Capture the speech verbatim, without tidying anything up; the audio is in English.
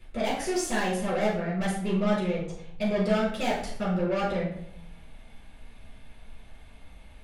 The exercise, however, must be moderate and the dog kept from the water.